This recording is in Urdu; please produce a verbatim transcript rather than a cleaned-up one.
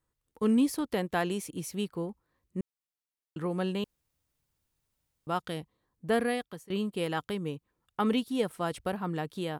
انیس سو تینتالیس عیسوی کو رومل نے واقع درۂ قصرین کے علاقے میں امریکی افواج پر حملہ کیا ۔